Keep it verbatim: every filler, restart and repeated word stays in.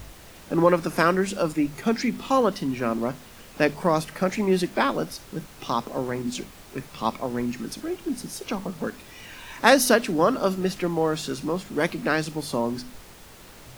and one of the founders of the countrypolitan genre that crossed country music ballads with pop arrange with pop arrangements. Arrangements is such a hard word. As such, one of Mister Morris's most recognizable songs